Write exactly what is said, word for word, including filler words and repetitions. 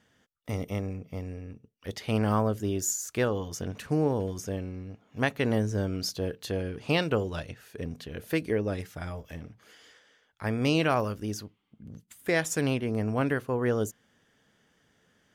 and, and, and attain all of these skills and tools and mechanisms to, to handle life and to figure life out. And I made all of these fascinating and wonderful realizations.